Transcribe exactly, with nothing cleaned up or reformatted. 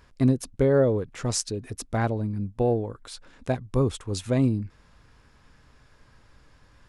In its barrow it trusted, its battling and bulwarks. That boast was vain.